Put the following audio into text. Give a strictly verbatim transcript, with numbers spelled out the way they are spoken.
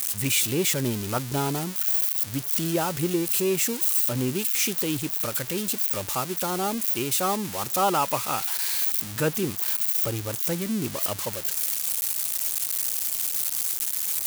विश्लेषणे निमग्नानां, वित्तीयाभिलेखेषु अनिरीक्षितैः प्रकटैः प्रभावितानां तेषां वार्तालापः गतिं परिवर्तयन्निव अभवत्।